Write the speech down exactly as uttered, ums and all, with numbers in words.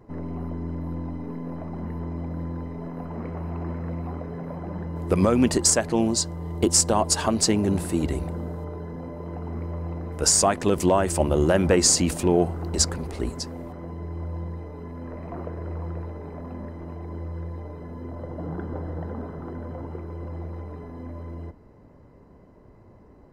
The moment it settles, it starts hunting and feeding. The cycle of life on the Lembe seafloor is complete.